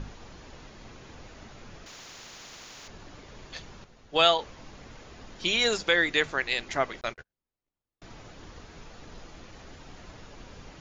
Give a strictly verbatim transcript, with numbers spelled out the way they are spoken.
Well, he is very different in Tropic Thunder.